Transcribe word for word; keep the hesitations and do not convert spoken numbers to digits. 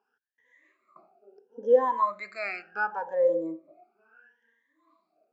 Диана убегает, баба Гренни.